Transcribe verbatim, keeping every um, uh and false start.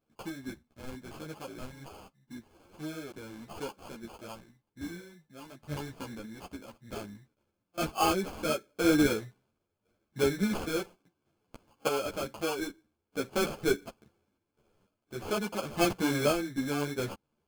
Cool. And the Seneca line is before the research service line. Now I'm calling from the Ministry of None. As I said earlier, the research, uh, as I call it, the first bit, the Seneca and High School line beyond the